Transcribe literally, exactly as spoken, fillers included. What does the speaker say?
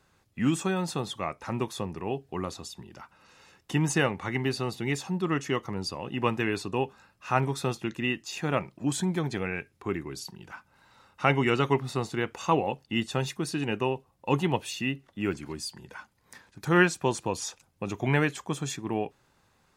유소연 선수가 단독 선두로 올라섰습니다. 김세영, 박인비 선수 등이 선두를 추격하면서 이번 대회에서도 한국 선수들끼리 치열한 우승 경쟁을 벌이고 있습니다. 한국 여자 골프 선수들의 파워 이천십구 시즌에도 어김없이 이어지고 있습니다. 토요일 스포츠 버스, 먼저 국내외 축구 소식으로